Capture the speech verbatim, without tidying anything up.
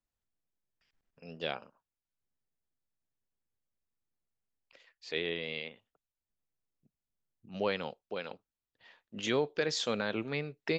Ya. Sí. Bueno, bueno. Yo personalmente